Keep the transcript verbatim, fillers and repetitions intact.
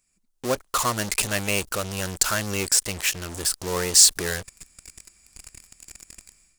What comment can I make on the untimely extinction of this glorious spirit?